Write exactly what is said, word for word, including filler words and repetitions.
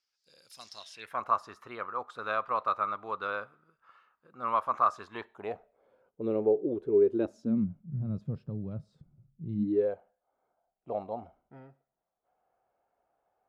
fantastiskt, fantastiskt trevlig också. Där jag pratat henne både när hon var fantastiskt lycklig och när hon var otroligt ledsen. Hennes första O S i London. Mm.